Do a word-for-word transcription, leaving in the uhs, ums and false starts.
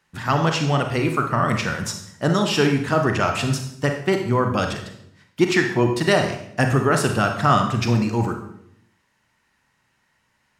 how much you want to pay for car insurance, and they'll show you coverage options that fit your budget. Get your quote today at Progressive dot com to join the over